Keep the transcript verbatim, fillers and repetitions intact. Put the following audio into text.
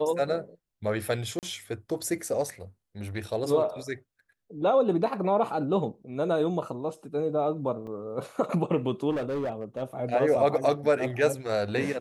سنة ما بيفنشوش في التوب ستة اصلا، مش بيخلصوا في التوب و- ستة. لا، واللي بيضحك ان هو راح قال لهم ان انا يوم ما خلصت تاني ده اكبر اكبر بطوله ليا عملتها في حياتي، ايوه، اصعب أج- حاجه اكبر عملتها في انجاز حياتي. ما ليا